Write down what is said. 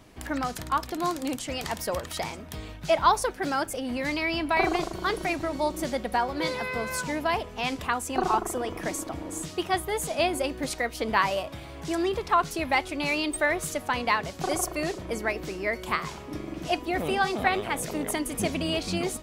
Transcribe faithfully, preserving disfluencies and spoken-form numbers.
promotes optimal nutrient absorption. It also promotes a urinary environment unfavorable to the development of both struvite and calcium oxalate crystals. Because this is a prescription diet, you'll need to talk to your veterinarian first to find out if this food is right for your cat. If your feline friend has food sensitivity issues,